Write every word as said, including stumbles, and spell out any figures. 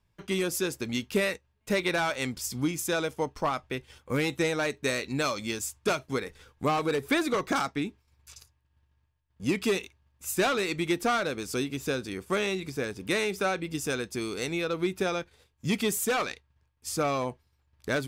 in your system. You can't take it out and resell it for profit or anything like that. No, you're stuck with it. While with a physical copy, you can sell it if you get tired of it. So you can sell it to your friends, you can sell it to GameStop, you can sell it to any other retailer. You can sell it. So that's